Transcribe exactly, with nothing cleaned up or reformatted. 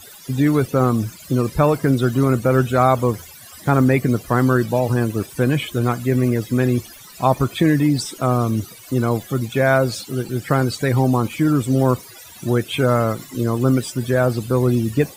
to do with, um, you know, the Pelicans are doing a better job of kind of making the primary ball handler finish. They're not giving as many opportunities, um, you know, for the Jazz. They're trying to stay home on shooters more, which, uh, you know, limits the Jazz ability to get